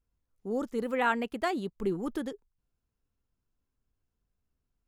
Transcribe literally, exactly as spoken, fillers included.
ஊர் திருவிழா அன்னைக்கு தான் இப்படி ஊத்துது.